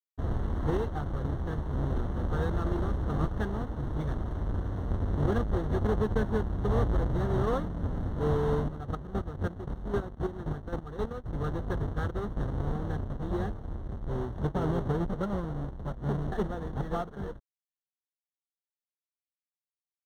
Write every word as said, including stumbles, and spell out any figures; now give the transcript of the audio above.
de Acuaristas Unidos. Recuerden, amigos, conózcanos y síganos. Y bueno, pues yo creo que esto ha sido todo por el día de hoy. Eh, nos la pasamos bastante chido aquí en el mercado de Morelos. Igual este Ricardo se armó unas cosillas. Eh, ¿Qué tal? Bueno, bueno, aparte